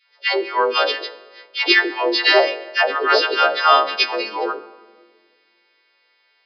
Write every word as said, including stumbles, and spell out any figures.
And your budget. Get your quote today at progressive dot com. Join the Lord.